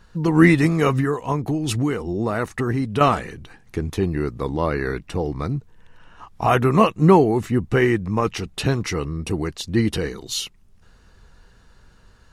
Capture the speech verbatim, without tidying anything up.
"The reading of your uncle's will after he died," continued the lawyer Tolman. "I do not know if you paid much attention to its details."